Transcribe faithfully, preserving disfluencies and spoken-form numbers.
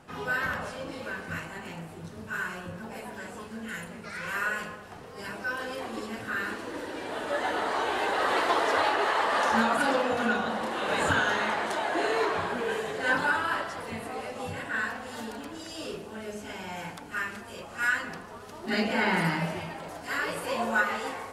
เพราะว่าชื่อในวางขายตำแหน่งสินทั่วไปต้องเป็นสมาชิกเท่านั้นถึงจะได้แล้วก็เรื่องนี้นะคะน้องสโลว์เหรอไม่ใช่แล้วก็ในเรื่องนี้นะคะมีพี่ๆโมเดลแชร์ทางเจ็ดท่านได้แก่ได้เซ็นไว้